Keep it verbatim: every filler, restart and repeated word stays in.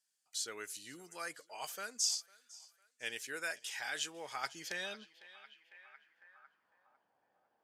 So if you like offense, and if you're that casual hockey fan,